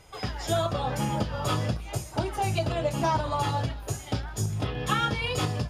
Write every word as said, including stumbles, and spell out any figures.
Trouble. We take it through the catalog. Ali.